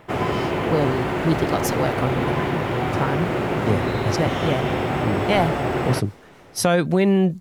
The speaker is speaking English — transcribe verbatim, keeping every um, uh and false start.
where we, we did lots of work on crime. Yeah. So, yeah. Mm. Yeah. Awesome. So when